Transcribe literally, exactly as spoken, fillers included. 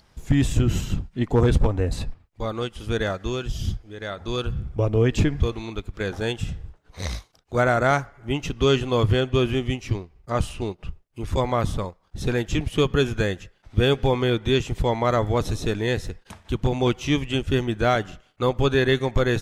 Ofícios e correspondência. Boa noite, os vereadores, vereadora. Boa noite. Todo mundo aqui presente. Guarará, vinte e dois de novembro de dois mil e vinte e um. Assunto: informação. Excelentíssimo senhor presidente, venho por meio deste informar a vossa excelência que por motivo de enfermidade não poderei comparecer